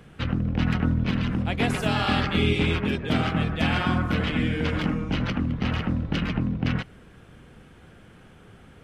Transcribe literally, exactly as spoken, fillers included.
I guess I need to dumb it down for you.